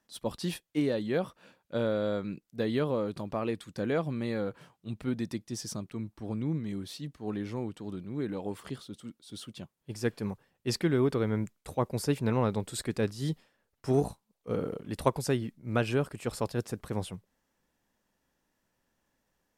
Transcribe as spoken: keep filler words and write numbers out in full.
sportifs et ailleurs. Euh, d'ailleurs, euh, t'en parlais tout à l'heure, mais euh, on peut détecter ces symptômes pour nous, mais aussi pour les gens autour de nous et leur offrir ce, tou- ce soutien. Exactement. Est-ce que Léo, tu aurais même trois conseils finalement là, dans tout ce que tu as dit pour euh, les trois conseils majeurs que tu ressortirais de cette prévention ?